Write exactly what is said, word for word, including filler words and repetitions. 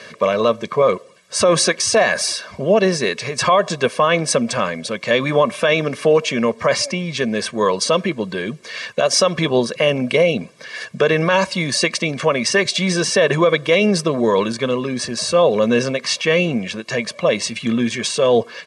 but I love the quote. So success, what is it? It's hard to define sometimes, okay? We want fame and fortune or prestige in this world. Some people do. That's some people's end game. But in Matthew sixteen twenty-six, Jesus said, whoever gains the world is going to lose his soul. And there's an exchange that takes place if you lose your soul